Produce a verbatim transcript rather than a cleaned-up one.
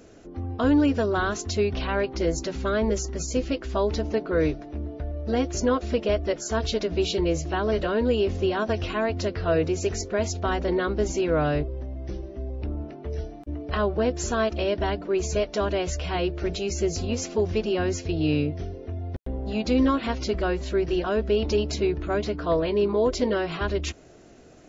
Only the last two characters define the specific fault of the group. Let's not forget that such a division is valid only if the other character code is expressed by the number zero. Our website airbag reset dot S K produces useful videos for you. You do not have to go through the O B D two protocol anymore to know how to